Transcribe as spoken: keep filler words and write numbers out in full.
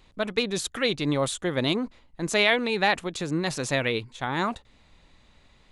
But be discreet in your scrivening, and say only that which is necessary, child.